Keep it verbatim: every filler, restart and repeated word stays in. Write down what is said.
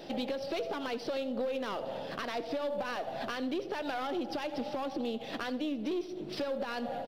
because first time I saw him going out and I felt bad, and this time around he tried to force me, and this this fell down